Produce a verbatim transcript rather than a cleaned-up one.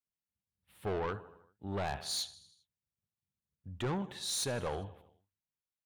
for less. Don't settle